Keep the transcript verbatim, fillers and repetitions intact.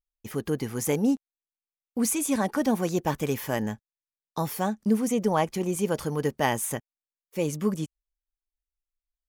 des photos de vos amis ou saisir un code envoyé par téléphone. Enfin, nous vous aidons à actualiser votre mot de passe. Facebook dit